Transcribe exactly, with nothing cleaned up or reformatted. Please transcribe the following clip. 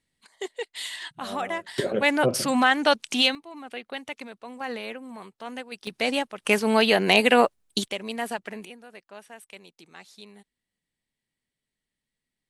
Ahora, Ah, claro. bueno, sumando tiempo, me doy cuenta que me pongo a leer un montón de Wikipedia porque es un hoyo negro y terminas aprendiendo de cosas que ni te imaginas.